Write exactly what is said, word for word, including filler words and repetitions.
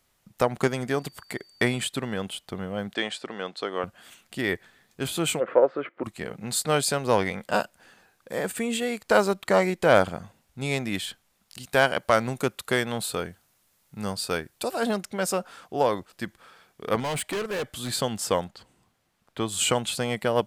está um bocadinho dentro porque é instrumentos. Também vai meter instrumentos agora. Que é, as pessoas são falsas porque se nós dissermos a alguém, ah, é, finge aí que estás a tocar a guitarra. Ninguém diz. Guitarra, pá, nunca toquei, não sei. Não sei. Toda a gente começa logo. Tipo, a mão esquerda é a posição de santo. Todos os santos têm aquela